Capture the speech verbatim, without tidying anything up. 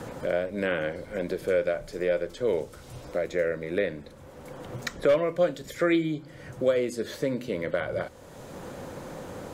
uh, now and defer that to the other talk by Jeremy Lind. So I want to point to three ways of thinking about that.